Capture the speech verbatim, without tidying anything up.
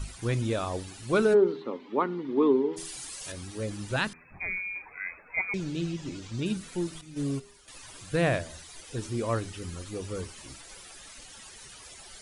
when ye are willers of one will, and when that need is needful to you, there is the origin of your virtue.